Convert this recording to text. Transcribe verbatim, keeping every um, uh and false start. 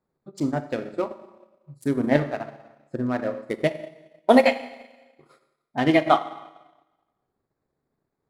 こっちになっちゃうでしょ。すぐ寝るから、それまで起きてて。お願い。ありがとう。